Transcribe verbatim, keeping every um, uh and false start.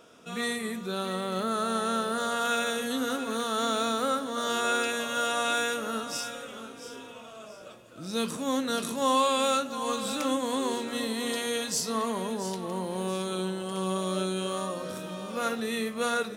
زخون خود وزومی ساخ ولی بر